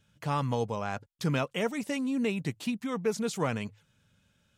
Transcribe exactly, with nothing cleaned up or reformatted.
Com mobile app to mail everything you need to keep your business running